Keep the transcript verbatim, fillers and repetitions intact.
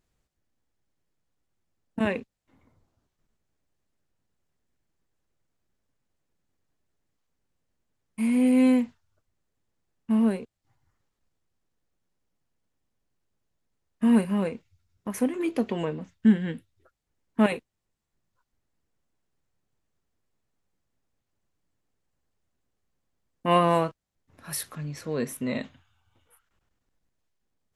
はい。へえ、はい。はい、はい。あ、それ見たと思います。うんうん。はい。ああ、確かにそうですね。